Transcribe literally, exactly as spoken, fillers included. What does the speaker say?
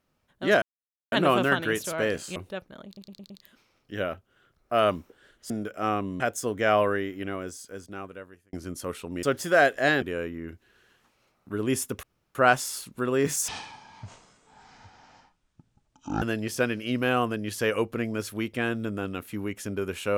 Yeah. No, and they're a great story. Space. Yeah, definitely. Yeah. Um, and um, Hetzel Gallery, you know, as as now that everything's in social media. So to that end, uh, you release the press release, and then you send an email, and then you say opening this weekend, and then a few weeks into the show,